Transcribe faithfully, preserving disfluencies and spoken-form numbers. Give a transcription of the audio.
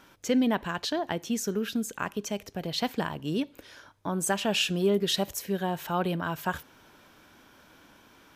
Tim Menapace, I T-Solutions Architect bei der Schaeffler A G und Sascha Schmel, Geschäftsführer V D M A Fach